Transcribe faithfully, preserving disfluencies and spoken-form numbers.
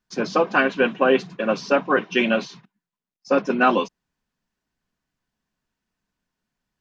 has sometimes been placed in a separate genus, Sentinellus.